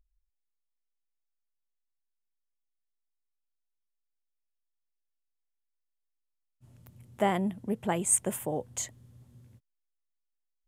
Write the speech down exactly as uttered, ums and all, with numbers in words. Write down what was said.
Then replace the foot.